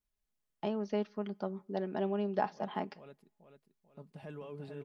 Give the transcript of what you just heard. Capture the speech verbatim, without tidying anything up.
ايوه زي الفل طبعا، ده الالومنيوم ده احسن حاجه. ولا ت... ولا ت... طب ده حلو قوي زي